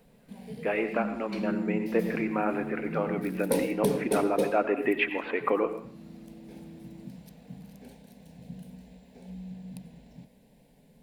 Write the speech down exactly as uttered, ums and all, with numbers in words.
Gaeta nominalmente rimase territorio bizantino fino alla metà del X secolo.